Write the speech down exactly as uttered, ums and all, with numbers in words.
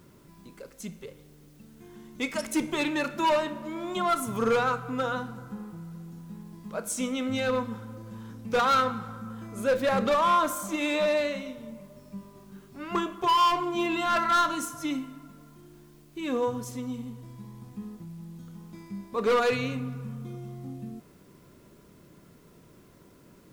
И как теперь, и как теперь мертво невозвратно под синим небом там, за Феодосией, мы помнили о радости и осени. Поговорим